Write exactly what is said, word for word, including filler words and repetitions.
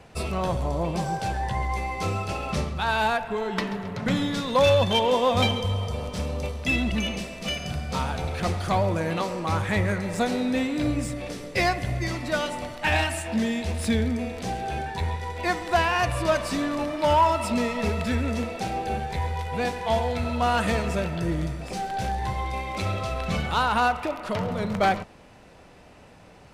Back where you belong. Mm-hmm. I'd come crawling on my hands and knees if you just asked me to. If that's what you want me to do, then on my hands and knees I'd come crawling back.